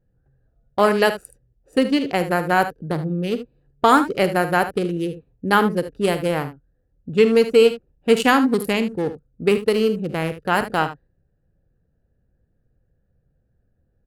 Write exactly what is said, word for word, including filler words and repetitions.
اور لفظ سجل اعزازات دہم میں پانچ اعزازات کے لیے نامزد کیا گیا جن میں سے ہشام حسین کو بہترین ہدایت کار کا